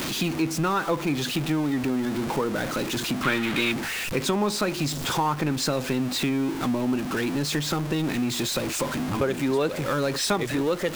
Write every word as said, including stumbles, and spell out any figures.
he, it's not, okay, just keep doing what you're doing, you're a good quarterback, like, just keep playing your game. It's almost like he's talking himself into a moment of greatness or something, and he's just like, fucking... But if you look... Or like something. If you look at